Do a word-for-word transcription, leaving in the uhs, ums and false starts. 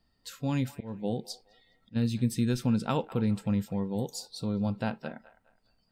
twenty-four volts. And as you can see, this one is outputting twenty-four volts, so we want that there.